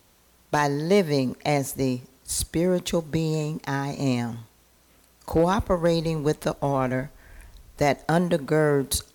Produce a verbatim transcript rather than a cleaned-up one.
by living as the spiritual being I am, cooperating with the order that undergirds